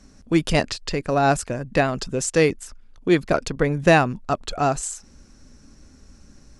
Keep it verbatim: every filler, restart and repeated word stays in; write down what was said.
We can't take Alaska down to the States. We've got to bring them up to us.